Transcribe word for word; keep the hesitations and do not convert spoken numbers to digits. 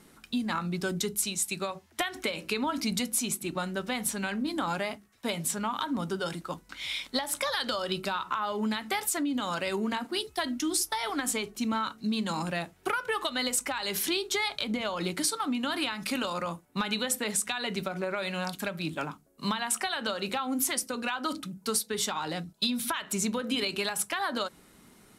in ambito jazzistico. Tant'è che molti jazzisti, quando pensano al minore, pensano al modo dorico. La scala dorica ha una terza minore, una quinta giusta e una settima minore, proprio come le scale frigie ed eolie, che sono minori anche loro, ma di queste scale ti parlerò in un'altra pillola. Ma la scala dorica ha un sesto grado tutto speciale. Infatti si può dire che la scala dorica